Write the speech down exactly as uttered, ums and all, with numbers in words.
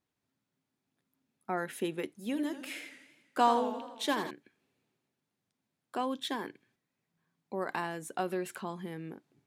Our favorite eunuch, 高湛, 高湛, or as others call him,